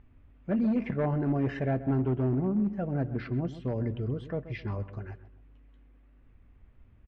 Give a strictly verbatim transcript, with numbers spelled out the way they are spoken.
ولی یک راهنمای خردمند و دانا میتواند به شما سوال درست را پیشنهاد کند.